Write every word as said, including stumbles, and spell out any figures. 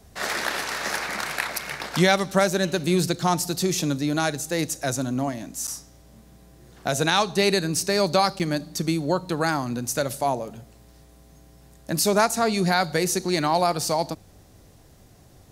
You have a president that views the Constitution of the United States as an annoyance, as an outdated and stale document to be worked around instead of followed. And so that's how you have basically an all-out assault on